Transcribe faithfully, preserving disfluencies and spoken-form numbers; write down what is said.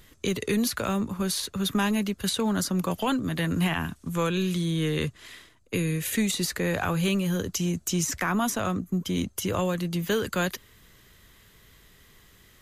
et ønske om hos, hos mange af de personer, som går rundt med den her voldelige øh, fysiske afhængighed. De, de skammer sig om den, de, de over det, de ved godt.